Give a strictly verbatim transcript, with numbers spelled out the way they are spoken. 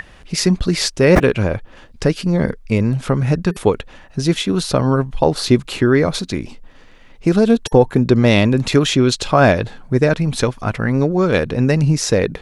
He simply stared at her, taking her in from head to foot as if she was some repulsive curiosity. He let her talk and demand until she was tired, without himself uttering a word, and then he said,